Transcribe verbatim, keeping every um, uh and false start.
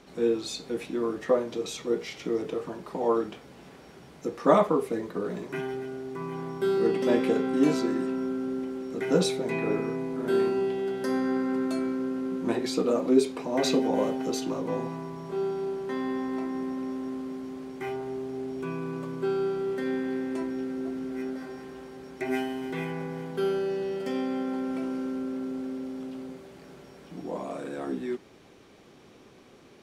is if you were trying to switch to a different chord, the proper fingering would make it easy, but this fingering makes it at least possible at this level. Why are you